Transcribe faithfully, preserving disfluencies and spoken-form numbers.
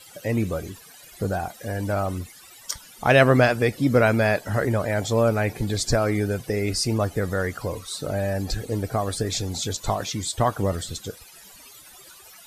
anybody for that. And um, I never met Vicky, but I met her, you know, Angela, and I can just tell you that they seem like they're very close. And in the conversations, just talk, she's talked about her sister.